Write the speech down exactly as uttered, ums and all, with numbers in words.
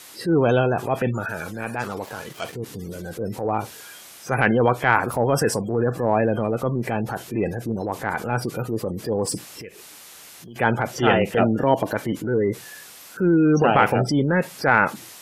ชื่อไว้แล้วแหละว่าเป็นมหาอำนาจด้านอวกาศอีกประเทศหนึ่งแล้วนะเพื่อนเพราะว่าสถานีอวกาศเขาก็เสร็จสมบูรณ์เรียบร้อยแล้วเนาะแล้วก็มีการผลัดเปลี่ยนนักบินอวกาศล่าสุดก็คือสนโจสิบเจ็ดมีการผลัดเปลี่ยนเป็นรอบปกติเลยคือบทบาทของจีนน่าจะ